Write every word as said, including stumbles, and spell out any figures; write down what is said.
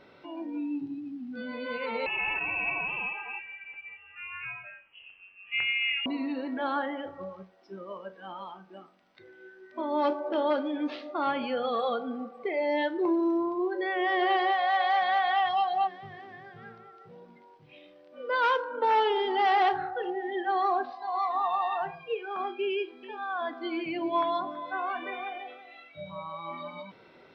어느 날 어쩌다가 어떤 사연 때문에 난 몰래 흘러서 여기까지 왔다네.